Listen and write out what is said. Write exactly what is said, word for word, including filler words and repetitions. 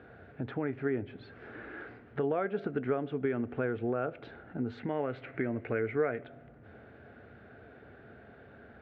and twenty-three inches. The largest of the drums will be on the player's left, and the smallest will be on the player's right.